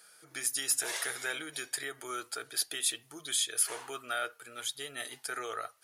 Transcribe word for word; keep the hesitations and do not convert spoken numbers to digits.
бездействовать, когда люди требуют обеспечить будущее, свободное от принуждения и террора.